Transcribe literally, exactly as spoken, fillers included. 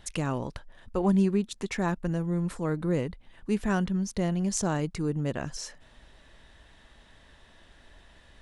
scowled, but when he reached the trap in the room floor grid, we found him standing aside to admit us.